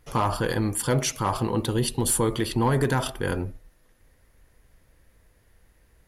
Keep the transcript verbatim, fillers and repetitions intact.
Sprache im Fremdsprachenunterricht muss folglich neu gedacht werden.